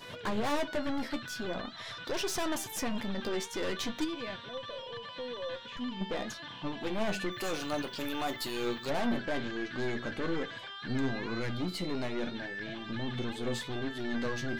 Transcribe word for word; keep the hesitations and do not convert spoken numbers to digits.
а я этого не хотела. То же самое с оценками, то есть четыре, почему не пять? Ну, понимаешь, тут тоже надо понимать грань, опять же, говорю, которую, ну, родители, наверное, и мудрые взрослые люди не должны